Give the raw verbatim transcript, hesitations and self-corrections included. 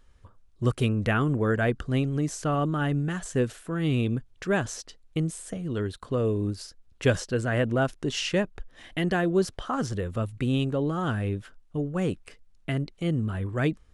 Looking downward, I plainly saw my massive frame dressed in sailor's clothes, just as I had left the ship, and I was positive of being alive, awake, and in my right